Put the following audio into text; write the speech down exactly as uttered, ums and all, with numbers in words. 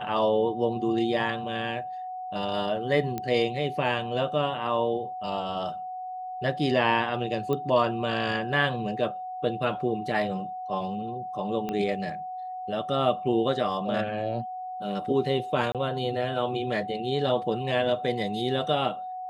เอาวงดุริยางค์มาเอ่อเล่นเพลงให้ฟังแล้วก็เอาเอ่อนักกีฬาอเมริกันฟุตบอลมานั่งเหมือนกับเป็นความภูมิใจของของของโรงเรียนน่ะแล้วก็ครูก็จะออกอ๋อมาเอ่อพูดให้ฟังว่านี่นะเรามีแมตช์อย่างนี้เราผลงานเราเป็นอย่างนี้แล้วก็